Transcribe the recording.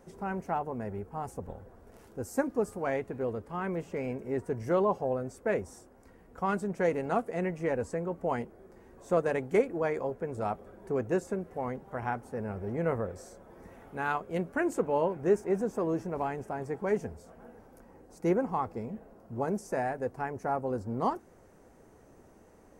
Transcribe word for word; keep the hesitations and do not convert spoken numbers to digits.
Time travel may be possible. The simplest way to build a time machine is to drill a hole in space. Concentrate enough energy at a single point so that a gateway opens up to a distant point, perhaps in another universe. Now, in principle, this is a solution of Einstein's equations. Stephen Hawking once said that time travel is not